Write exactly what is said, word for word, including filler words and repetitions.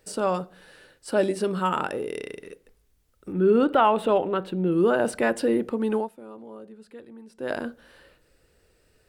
Så, så jeg ligesom har øh, mødedagsordner til møder, jeg skal til på mine ordførerområder, de forskellige ministerier.